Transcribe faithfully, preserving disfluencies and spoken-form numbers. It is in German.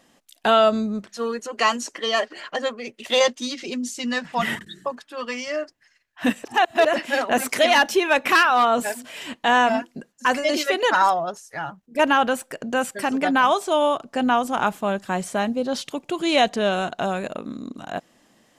Ähm, So, so ganz kreativ, also wie- kreativ im Sinne von strukturiert. Das Unstrukturiert. kreative Ja, Chaos. Ähm, ja. Das also ich kreative finde, Chaos, ja. genau, das, das Das ist kann sogar noch. genauso, genauso erfolgreich sein wie das strukturierte äh, ähm,